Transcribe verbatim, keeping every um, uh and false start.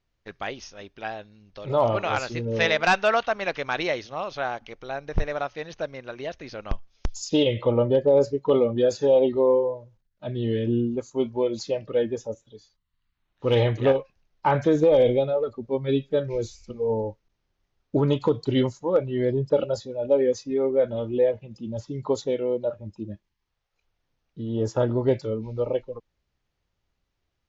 el país, ahí plan... Todo no, bueno, ahora sí, celebrándolo también lo quemaríais, ¿no? O sea, ¿qué plan de celebraciones también la liasteis o no? sí, en Colombia cada vez que Colombia hace algo a nivel de fútbol siempre hay desastres. Por Ya. ejemplo, antes de haber ganado la Copa América, nuestro único triunfo a nivel internacional había sido ganarle a Argentina cinco cero en Argentina. Y es algo que todo el mundo recuerda.